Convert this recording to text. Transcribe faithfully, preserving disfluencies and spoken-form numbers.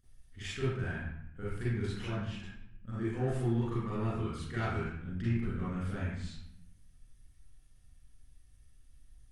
He stood there, her fingers clenched, and the awful look of malevolence gathered and deepened on her face.